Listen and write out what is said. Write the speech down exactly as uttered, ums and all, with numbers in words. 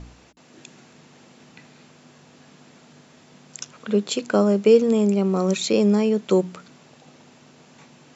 включи колыбельные для малышей на ютуб